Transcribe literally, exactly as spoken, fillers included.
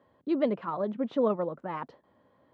You've been to college, but she'll overlook that.